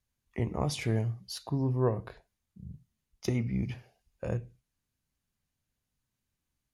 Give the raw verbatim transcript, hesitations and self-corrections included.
In Austria, School of Rock debuted at